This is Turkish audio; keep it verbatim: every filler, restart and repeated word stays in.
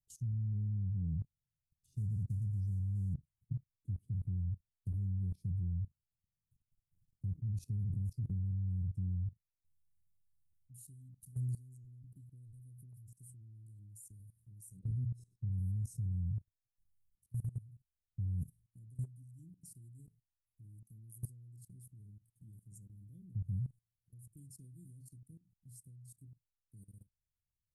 senin olmadığı, şeyleri daha düzenli götürdüğün, daha iyi yaşadığın, farklı bir şeylere daha çok önem verdiğin, bir şeyi planlayacağın zaman ilk olarak aklına hafta sonunun gelmesi mesela. Evet, yani mesela hani ben bildiğim şeyde e, tam uzun zamandır çalışmıyorum yakın zamanda ama hı hı. Hafta içi abi gerçekten işten çıkıp e,